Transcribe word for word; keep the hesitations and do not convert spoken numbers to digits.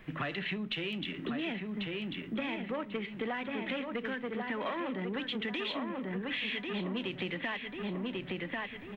Quite a few changes. Quite yes. a few changes. Dad yes. bought this delightful place because it was so old and rich in tradition. And immediately decided. And immediately decided.